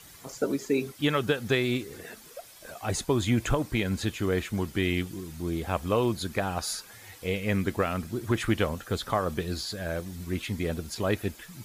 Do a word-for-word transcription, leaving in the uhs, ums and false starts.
else that we see. You know, the, the I suppose utopian situation would be we have loads of gas in the ground, which we don't, because Corrib is uh, reaching the end of its life. It